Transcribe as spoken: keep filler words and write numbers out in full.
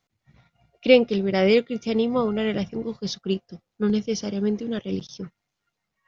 Creen que el verdadero cristianismo es una relación con Jesucristo, no necesariamente una religión.